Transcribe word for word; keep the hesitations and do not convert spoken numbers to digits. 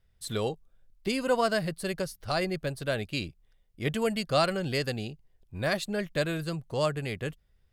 slow, తీవ్రవాద హెచ్చరిక స్థాయిని పెంచడానికి ఎటువంటి కారణం లేదని నేషనల్ టెర్రరిజం కోఆర్డినేటర్